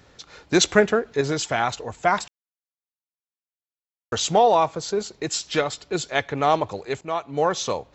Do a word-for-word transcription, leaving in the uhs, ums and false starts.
This printer is as fast or faster. For small offices, it's just as economical, if not more so.